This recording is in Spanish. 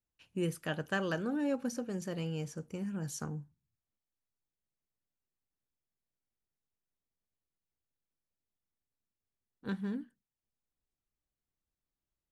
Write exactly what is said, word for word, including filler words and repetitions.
Y descartarla. No me había puesto a pensar en eso, tienes razón. Ujú.